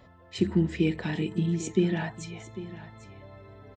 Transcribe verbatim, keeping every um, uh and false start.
și cum fiecare inspirație